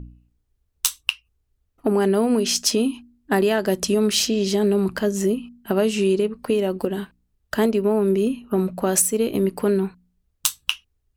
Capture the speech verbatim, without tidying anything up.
Omwana w'omwishiki ari ahagati y'omushaija n'omukazi abajwaire ebirikwiragura kandi bombi bamukwatsire emikono.